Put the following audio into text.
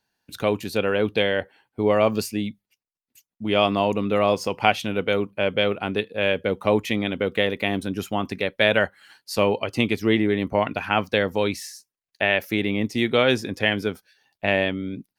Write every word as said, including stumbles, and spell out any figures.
coaches that are out there who are obviously, we all know them, they're also passionate about about and uh, about coaching and about Gaelic games and just want to get better. So I think it's really, really important to have their voice uh, feeding into you guys in terms of um,